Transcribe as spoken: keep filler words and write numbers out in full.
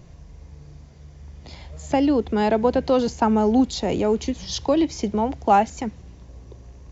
салют моя работа тоже самая лучшая я учусь в школе в седьмом классе